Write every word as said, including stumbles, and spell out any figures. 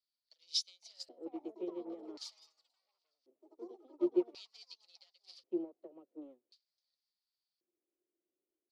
resistência o de defender minha mão. De defender a dignidade de motor maquininha.